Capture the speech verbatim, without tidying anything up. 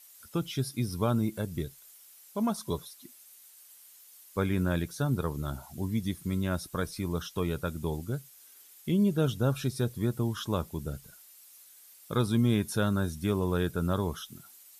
тотчас и званый обед, по-московски. Полина Александровна, увидев меня, спросила, что я так долго, и, не дождавшись ответа, ушла куда-то. Разумеется, она сделала это нарочно.